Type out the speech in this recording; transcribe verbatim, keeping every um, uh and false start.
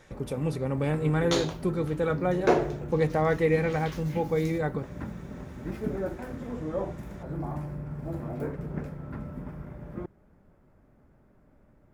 escuchar música. No puedes imaginar tú que fuiste a la playa porque estaba querías relajarte un poco ahí a